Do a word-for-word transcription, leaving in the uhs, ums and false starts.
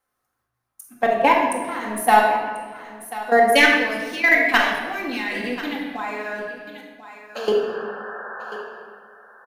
But again, it depends. So, for example, here in California, you can acquire a